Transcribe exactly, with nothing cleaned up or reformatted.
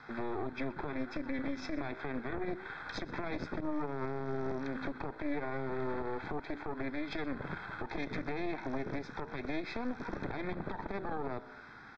the audio quality B B C, my friend, very surprised to um, to copy uh, forty-four division. Okay, today with this propagation, I'm in portable. Uh,